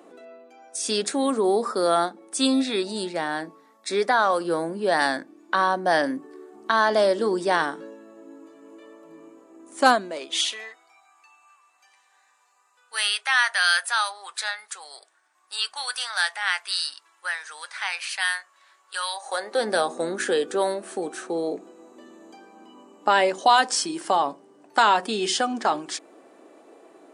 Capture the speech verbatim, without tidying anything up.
起初如何，今日亦然，直到永远。阿们。阿肋路亚。赞美诗。伟大的造物真主，你固定了大地，稳如泰山，由混沌的洪水中复出。百花齐放，大地生长之